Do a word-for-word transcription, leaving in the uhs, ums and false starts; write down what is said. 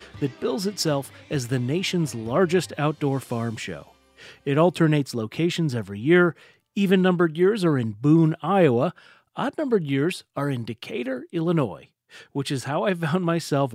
that bills itself as the nation's largest outdoor farm show. It alternates locations every year. Even-numbered years are in Boone, Iowa. Odd-numbered years are in Decatur, Illinois, which is how I found myself